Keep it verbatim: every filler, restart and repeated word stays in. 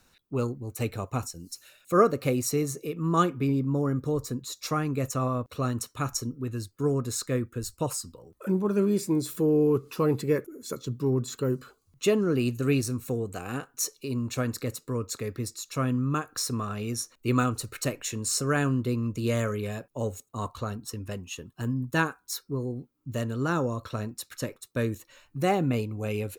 we'll we'll take our patent. For other cases, it might be more important to try and get our client a patent with as broad a scope as possible. And what are the reasons for trying to get such a broad scope? Generally, the reason for that in trying to get a broad scope is to try and maximise the amount of protection surrounding the area of our client's invention. And that will then allow our client to protect both their main way of